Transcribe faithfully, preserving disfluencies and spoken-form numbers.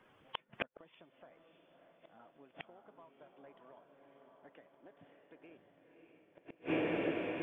The question says, uh, we'll talk about that later on. Okay, let's begin.